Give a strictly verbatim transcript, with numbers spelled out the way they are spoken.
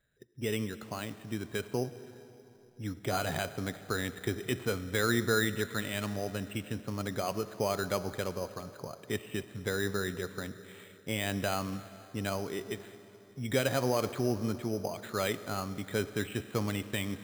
getting your client to do the pistol, you gotta have some experience because it's a very, very different animal than teaching someone a goblet squat or double kettlebell front squat. It's just very, very different. And, um, you know, it, it's, you gotta have a lot of tools in the toolbox, right? Um, because there's just so many things